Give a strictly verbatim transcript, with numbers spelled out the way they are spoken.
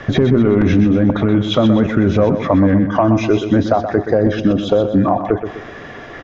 Illusions include some which result from the unconscious misapplication of certain operations